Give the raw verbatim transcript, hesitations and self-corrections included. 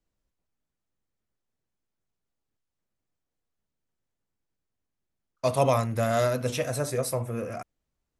اه طبعا، ده ده شيء اساسي اصلا في